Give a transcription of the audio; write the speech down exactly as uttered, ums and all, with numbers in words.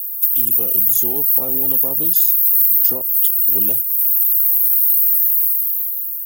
either absorbed by Warner Brothers, dropped, or left